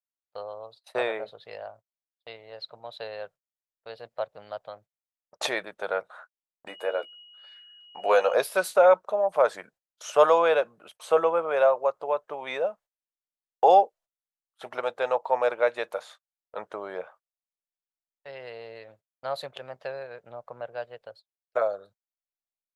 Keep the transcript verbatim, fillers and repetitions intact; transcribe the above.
Todos para la Sí, sociedad. Sí, es como ser, pues, en parte un matón. sí, literal, literal. Bueno, esta está como fácil. Solo ver, solo beber agua toda tu vida o simplemente no comer galletas en tu vida. Eh, no, simplemente bebe- no comer galletas. Claro.